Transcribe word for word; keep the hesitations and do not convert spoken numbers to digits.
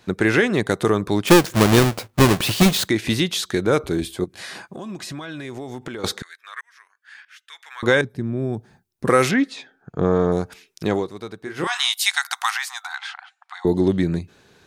напряжение, которое он получает в момент, ну, ну психическое, физическое, да, то есть вот он максимально его выплескивает наружу, что помогает ему прожить э, вот, вот это переживание и идти как-то по жизни дальше, по его глубинной.